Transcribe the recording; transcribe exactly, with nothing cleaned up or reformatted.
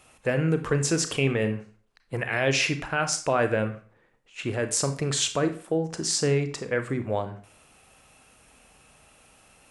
Then the princess came in, and as she passed by them, she had something spiteful to say to every one.